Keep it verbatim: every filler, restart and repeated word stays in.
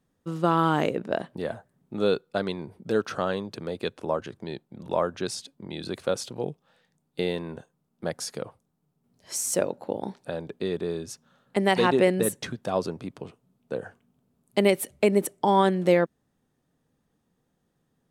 vibe. Yeah. The I mean, they're trying to make it the largest mu- largest music festival in Mexico. So cool. And it is. And that they happens. Did, they had two thousand people there. And it's and it's on their